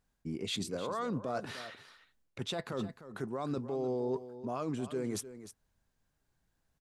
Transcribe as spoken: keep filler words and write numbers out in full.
the issues of their own, but Pacheco could run the ball. Mahomes was doing his